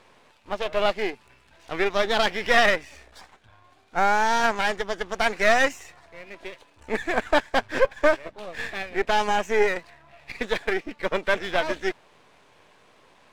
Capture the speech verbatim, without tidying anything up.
Masih ada lagi. Ambil banyak lagi, guys. Ah, main cepet-cepetan, guys. Ini, Cik. Kita masih cari konten di satu sih.